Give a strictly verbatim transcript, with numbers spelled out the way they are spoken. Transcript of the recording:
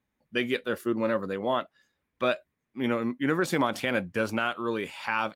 they get their food whenever they want. But, you know, University of Montana does not really have